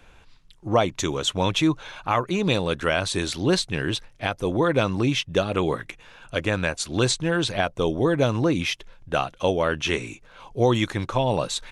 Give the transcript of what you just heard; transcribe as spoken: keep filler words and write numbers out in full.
Write to us, won't you? Our email address is listeners at the word unleashed dot org. Again, that's listeners at the word unleashed dot org. Or you can call us